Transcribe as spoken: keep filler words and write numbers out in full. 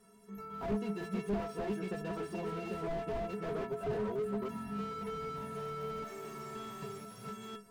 I think that these little soldiers have never seen anything like this ever before.